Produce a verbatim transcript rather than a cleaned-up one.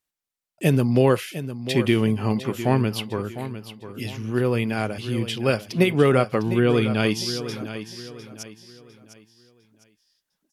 And the morph, and the morph to doing home to performance doing home work performance is really not a really huge not lift. A Nate wrote up a really nice, really nice, really nice